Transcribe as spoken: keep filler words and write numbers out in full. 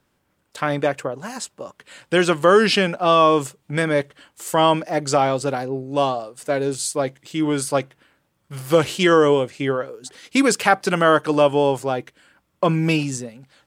tying back to our last book, there's a version of Mimic from Exiles that I love. That is like, he was like the hero of heroes. He was Captain America level of like amazing.